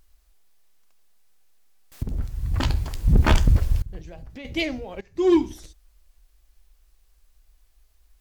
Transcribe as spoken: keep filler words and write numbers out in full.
Je vais te péter, moi, tous!